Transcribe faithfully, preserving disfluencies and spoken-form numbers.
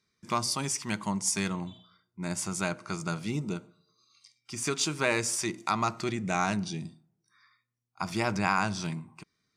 situações que me aconteceram nessas épocas da vida, que se eu tivesse a maturidade, a viadagem